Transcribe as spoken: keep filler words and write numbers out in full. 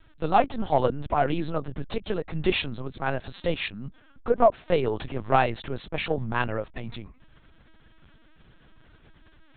The light in Holland, by reason of the particular conditions of its manifestation, could not fail to give rise to a special manner of painting.